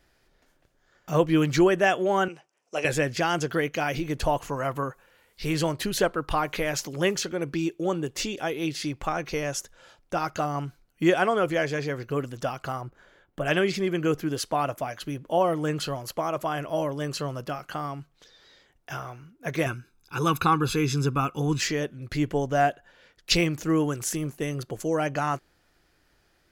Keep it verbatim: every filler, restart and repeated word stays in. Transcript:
I hope you enjoyed that one. Like I said, John's a great guy. He could talk forever. He's on two separate podcasts. Links are going to be on the T I H C podcast dot com. Yeah, I don't know if you guys actually ever go to the .com, but I know you can even go through the Spotify because we all our links are on Spotify and all our links are on the .com. Um, again, I love conversations about old shit and people that came through and seen things before I got